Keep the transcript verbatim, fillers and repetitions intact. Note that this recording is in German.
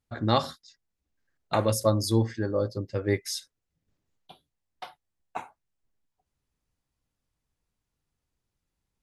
Nacht, aber es waren so viele Leute unterwegs.